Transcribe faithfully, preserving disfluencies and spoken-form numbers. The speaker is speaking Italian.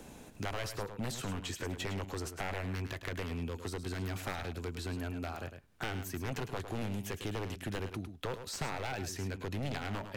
Del resto nessuno ci sta dicendo cosa sta realmente accadendo, cosa bisogna fare, dove bisogna andare. Anzi, mentre qualcuno inizia a chiedere di chiudere tutto, Sala, il sindaco di Milano,